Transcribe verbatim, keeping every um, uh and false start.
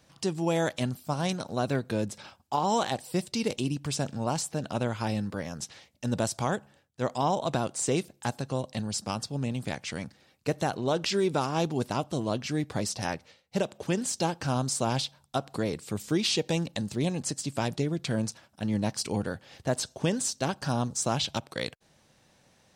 activewear, and fine leather goods, all at fifty to eighty percent less than other high-end brands. And the best part? They're all about safe, ethical, and responsible manufacturing. Get that luxury vibe without the luxury price tag. Hit up quince.com slash upgrade for free shipping and three sixty-five day returns on your next order. That's quince.com slash upgrade.